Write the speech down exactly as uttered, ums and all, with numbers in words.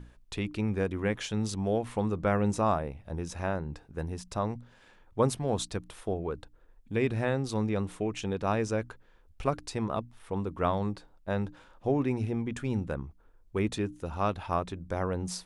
taking their directions more from the Baron's eye and his hand than his tongue, once more stepped forward, laid hands on the unfortunate Isaac, plucked him up from the ground, and, holding him between them, waited the hard-hearted Baron's